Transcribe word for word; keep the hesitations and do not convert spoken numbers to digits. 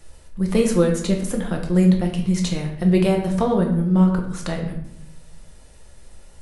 With these words, Jefferson Hope leaned back in his chair and began the following remarkable statement.